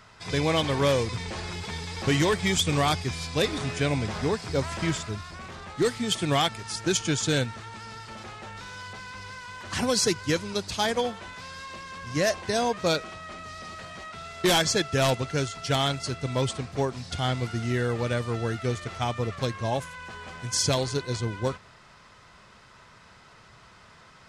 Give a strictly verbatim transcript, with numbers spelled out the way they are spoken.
They went on the road. But your Houston Rockets, ladies and gentlemen, your of Houston, your Houston Rockets, this just in, I don't want to say give them the title yet, Dell, but yeah, I said Dell because John's at the most important time of the year or whatever where he goes to Cabo to play golf and sells it as a work